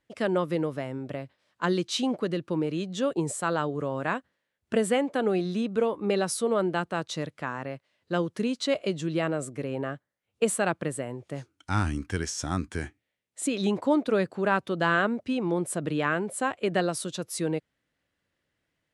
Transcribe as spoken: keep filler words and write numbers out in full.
nove novembre, alle cinque del pomeriggio, in Sala Aurora, presentano il libro Me la sono andata a cercare. L'autrice è Giuliana Sgrena e sarà presente. Ah, interessante. Sì, l'incontro è curato da Ampi, Monza Brianza e dall'associazione